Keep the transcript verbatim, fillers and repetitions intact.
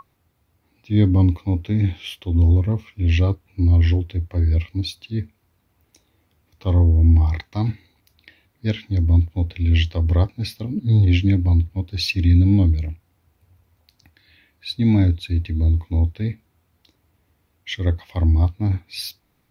Две банкноты сто долларов лежат на желтой поверхности второго марта. Верхняя банкнота лежит обратной стороной, нижняя банкнота с серийным номером. Снимаются эти банкноты широкоформатно с